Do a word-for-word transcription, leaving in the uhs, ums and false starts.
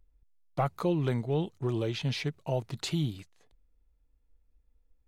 Buccolingual relationship of the teeth.